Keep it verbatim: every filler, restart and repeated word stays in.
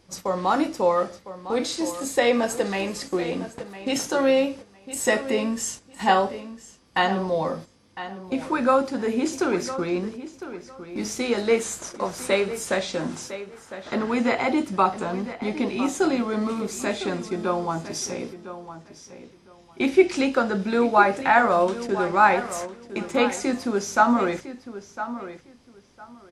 for monitor, which is the same as the main screen, history, settings, help, and more. If we go to the history screen, you see a list of saved sessions, and with the edit button you can easily remove sessions you don't want to save. If you click on the blue-white arrow to the right, it takes you to a summary.